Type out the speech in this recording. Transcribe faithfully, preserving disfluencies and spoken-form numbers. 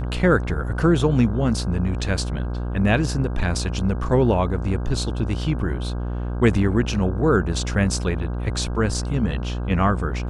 character occurs only once in the New Testament, and that is in the passage in the prologue of the Epistle to the Hebrews, where the original word is translated express image in our version.